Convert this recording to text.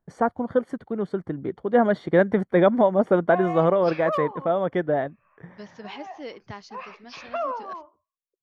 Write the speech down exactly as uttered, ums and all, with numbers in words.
الساعه تكون خلصت تكوني وصلت البيت، خديها مشي كده انت في التجمع مثلا، تعالي الزهراء وارجعي تاني، فاهمه كده يعني. بس بحس انت عشان تتمشى لازم تبقى